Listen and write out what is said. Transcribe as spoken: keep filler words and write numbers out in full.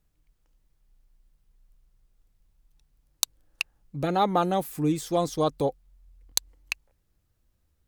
Bana mana floi suang-suato.